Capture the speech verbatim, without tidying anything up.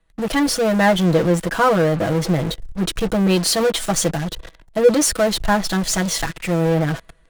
The councillor imagined it was the cholera that was meant, which people made so much fuss about, and the discourse passed off satisfactorily enough.